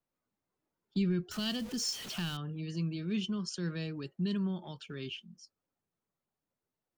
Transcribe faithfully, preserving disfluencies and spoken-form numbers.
He replatted the town using the original survey with minimal alterations.